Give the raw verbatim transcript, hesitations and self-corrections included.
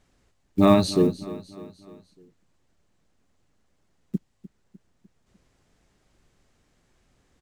No, sí.